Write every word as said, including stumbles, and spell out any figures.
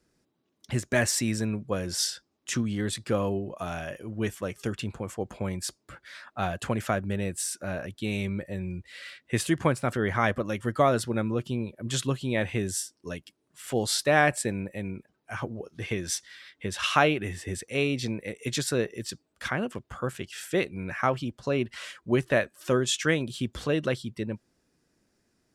his best season was two years ago uh, with like thirteen point four points, uh, twenty-five minutes uh, a game. And his three points not very high, but like regardless, when I'm looking, I'm just looking at his like full stats and, and his, his height, his, his age. And it, it's just a, it's a kind of a perfect fit. And how he played with that third string, he played like he didn't